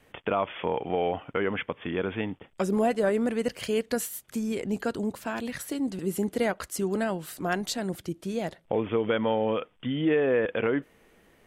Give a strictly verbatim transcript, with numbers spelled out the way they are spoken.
treffen, die am Spazieren sind. Also man hat ja immer wieder gehört, dass die nicht gerade ungefährlich sind. Wie sind die Reaktionen auf Menschen, auf die Tiere? Also wenn man die Räuber